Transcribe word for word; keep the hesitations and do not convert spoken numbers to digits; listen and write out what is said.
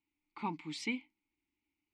Composé